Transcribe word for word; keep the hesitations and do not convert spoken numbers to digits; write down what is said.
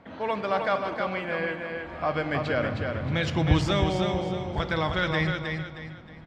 O luăm de la capăt că mâine avem meciară. Meci cu Buzău, poate la fel de